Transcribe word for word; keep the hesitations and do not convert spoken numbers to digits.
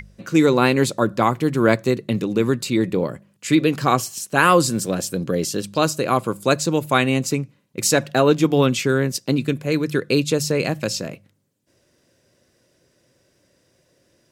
Clear aligners are doctor-directed and delivered to your door. Treatment costs thousands less than braces, plus they offer flexible financing, accept eligible insurance, and you can pay with your H S A F S A.